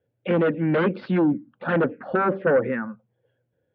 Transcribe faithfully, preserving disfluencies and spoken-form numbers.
and it makes you kind of pull for him